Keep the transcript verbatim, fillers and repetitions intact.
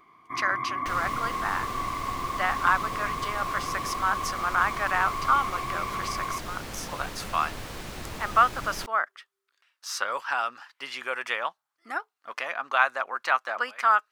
church and directly back, that I would go to jail for six months, and when I got out, Tom would go for six months. Well, that's fine. And both of us worked. So, um, did you go to jail? No. Okay, I'm glad that worked out that way. We talked